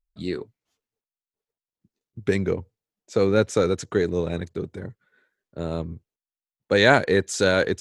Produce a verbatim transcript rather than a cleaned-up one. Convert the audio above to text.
you. Bingo. So that's a, that's a great little anecdote there. Um, but yeah, it's uh, it's